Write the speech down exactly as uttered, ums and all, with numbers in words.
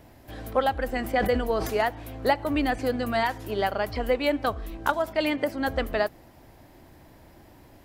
Por la presencia de nubosidad, la combinación de humedad y las rachas de viento. Aguascalientes, una temperatura